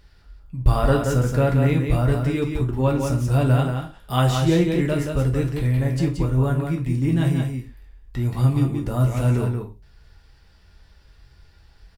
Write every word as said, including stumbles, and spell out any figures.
भारत सरकारने भारतीय फुटबॉल संघाला आशियाई क्रीडा स्पर्धेत खेळण्याची परवानगी दिली नाही तेव्हा मी उदास झालो.